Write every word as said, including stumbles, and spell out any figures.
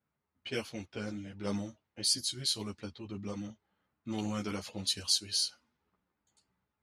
Pierrefontaine-lès-Blamont est située sur le plateau de Blamont, non loin de la frontière suisse.